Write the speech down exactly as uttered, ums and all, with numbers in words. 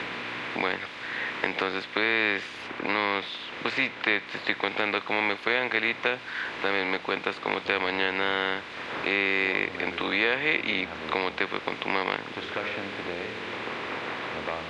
Bueno, entonces pues nos, pues sí, te, te estoy contando cómo me fue, Angelita. También me cuentas cómo te va mañana eh, en tu viaje y cómo te fue con tu mamá.